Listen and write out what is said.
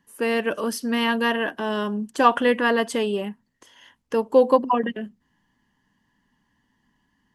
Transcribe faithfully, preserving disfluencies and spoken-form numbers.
फिर उसमें अगर चॉकलेट वाला चाहिए तो कोको पाउडर।